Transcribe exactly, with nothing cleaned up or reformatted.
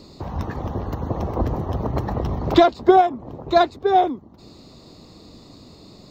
Catch Ben! Catch Ben!